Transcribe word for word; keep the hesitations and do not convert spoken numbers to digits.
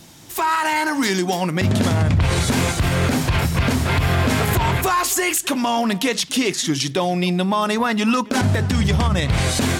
Fight and I really wanna make you mine. Four, five, six, come on and get your kicks, cause you don't need no money when you look like that, do you, honey?